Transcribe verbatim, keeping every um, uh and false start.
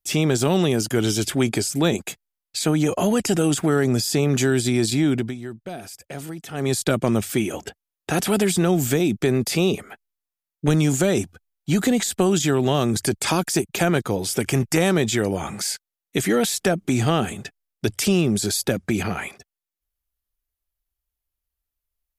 team is only as good as its weakest link. So you owe it to those wearing the same jersey as you to be your best every time you step on the field. That's why there's no vape in team. When you vape, you can expose your lungs to toxic chemicals that can damage your lungs. If you're a step behind, the team's a step behind.